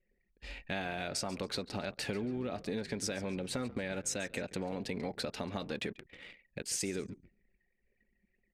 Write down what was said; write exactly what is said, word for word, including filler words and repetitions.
Eh, samt också att jag tror att, jag ska inte säga hundra procent, men jag är rätt säker att det var någonting också att han hade typ ett sido